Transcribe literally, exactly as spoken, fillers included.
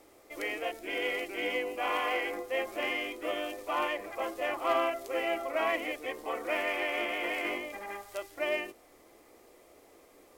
With a tear dim eyes, they say goodbye, but their hearts will cry if it were rain. The friends